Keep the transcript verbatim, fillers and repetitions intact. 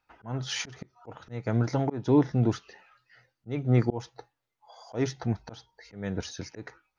Манд зөвшөөрөх бурхныг амарлингуй зөөлөн дүрт нэг нэг уурт хоёрт моторт хэмээн өрсөлдөг.